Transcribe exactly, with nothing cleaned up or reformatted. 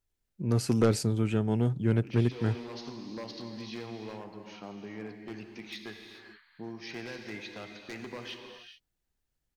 Nasıl dersiniz hocam onu? İşte Yönetmelik mi? onu nasıl nasıl diyeceğimi bulamadım şu anda. Yönetmeliklik işte bu şeyler değişti artık belli baş